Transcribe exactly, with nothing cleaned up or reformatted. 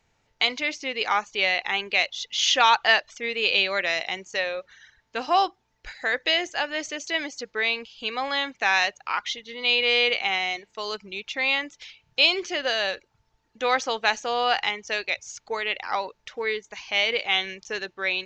enters through the ostia and gets shot up through the aorta. And so the whole purpose of this system is to bring hemolymph that's oxygenated and full of nutrients into the dorsal vessel, and so it gets squirted out towards the head, and so the brain